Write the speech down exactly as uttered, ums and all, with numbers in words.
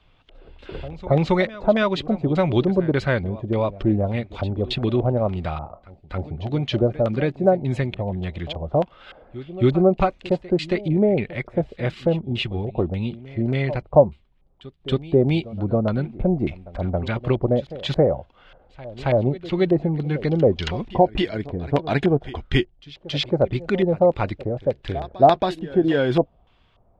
방송에 참여하고 싶은 지구상 모든 분들의 사연을 주제와 분량에 관계없이 모두 환영합니다. 당신 혹은 주변 사람들의 진한 인생 경험 이야기를 적어서 요즘은 팟캐스트 시대 이메일 엑스에스에프엠 이십오 골뱅이 지메일 닷컴 조땜이 묻어나는 편지 담당자 앞으로 보내주세요. 사연이 소개되신 분들께는 매주 커피 아르케에서 아르케 커피, 주식회사 빅그린에서 바디케어 세트, 라파스티체리아에서